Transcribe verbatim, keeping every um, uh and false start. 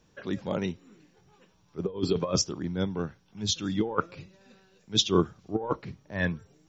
funny for those of us that remember Mister York, Mister Rourke, and